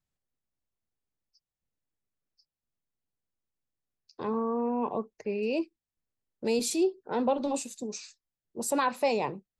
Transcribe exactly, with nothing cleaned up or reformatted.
اه اوكي. ماشي، انا برضو ما شفتوش، بس انا عارفاه يعني.